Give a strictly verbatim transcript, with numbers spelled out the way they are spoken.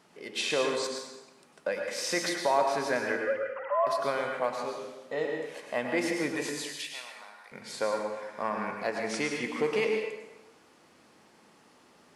it shows like six boxes and they're going across it, and basically this is your channel mapping. So um, as you can see, if you click it,